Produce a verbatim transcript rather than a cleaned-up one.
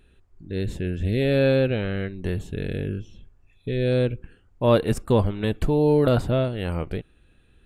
this is here and this is here, और इसको हमने थोड़ा सा यहाँ पे